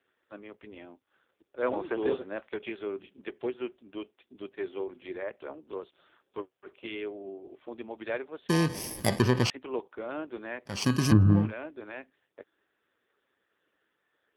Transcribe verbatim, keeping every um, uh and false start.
na minha opinião. É um dos, né? Porque o tesouro, depois do, do, do tesouro direto, é um dos. Porque o fundo imobiliário, você a pessoa está sempre locando, né? Está sempre morando, né?